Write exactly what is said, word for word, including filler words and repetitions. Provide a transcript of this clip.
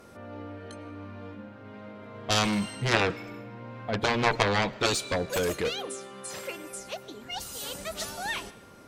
Um, here. I don't know if I want this, but I'll take it.